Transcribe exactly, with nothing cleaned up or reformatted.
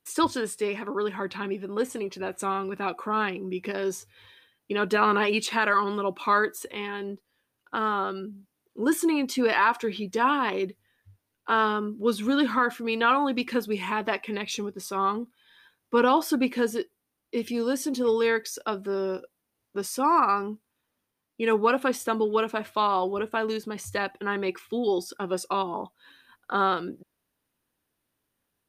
still to this day have a really hard time even listening to that song without crying because, you know, Del and I each had our own little parts, and um, listening to it after he died um, was really hard for me, not only because we had that connection with the song, but also because it, if you listen to the lyrics of the the song, you know, what if I stumble? What if I fall? What if I lose my step and I make fools of us all? Um,